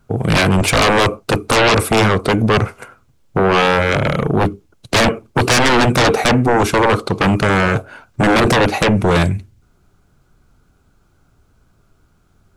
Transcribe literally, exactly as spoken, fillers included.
ويعني إن شاء الله تتطور فيها وتكبر و... وت... وتعمل اللي أنت بتحبه، وشغلك تبقى أنت من اللي أنت بتحبه يعني.